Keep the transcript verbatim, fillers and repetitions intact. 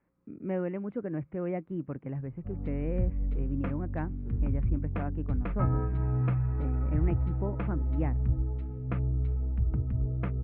Me duele mucho que no esté hoy aquí, porque las veces que ustedes eh, vinieron acá, ella siempre estaba aquí con nosotros. Eh, era un equipo familiar.